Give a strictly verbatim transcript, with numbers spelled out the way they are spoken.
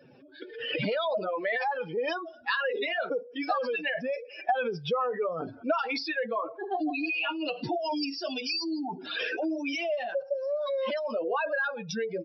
Hell no, man. Out of him? Out of him. He's out of his there. dick, out of his jargon. No, he's sitting there going, oh yeah, I'm gonna pour me some of you. Oh yeah. Hell no. Why would I would drink him?